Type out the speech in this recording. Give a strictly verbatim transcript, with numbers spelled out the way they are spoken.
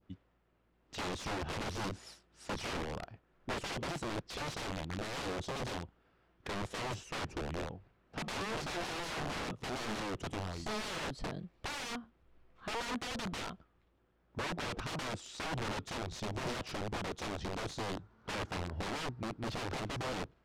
结束，它就是死去活来。我说不是什么青少年的，我说那种可能三十岁左右，他不是说服务没有最重要一点。有成，对啊，还蛮多的吧。如果他的生活的重心，或者他全部的重心都是对方的话，那你你想看对方有